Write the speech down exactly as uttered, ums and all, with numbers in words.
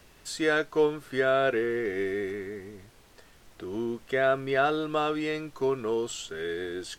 sia confiare. Tú que a mi alma bien conoces,